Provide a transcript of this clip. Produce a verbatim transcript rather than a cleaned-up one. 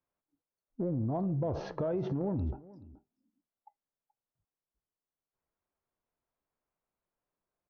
Ungan baska i snoren.